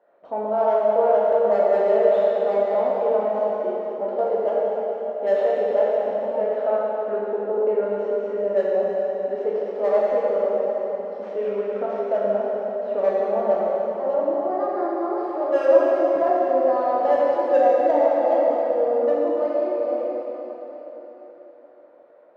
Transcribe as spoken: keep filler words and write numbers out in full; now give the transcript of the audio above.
Prendra à la fois la forme d'un voyage dans le temps et dans l'espace, en trois étapes, et à chaque étape, on contactera le propos et le récit de ces événements, de cette histoire assez étonnante, qui s'est jouée principalement sur un peu moins d'un an. Alors nous voilà maintenant sur l'ancienne place de la galerie de la ville à la Reine. On peut vous voyez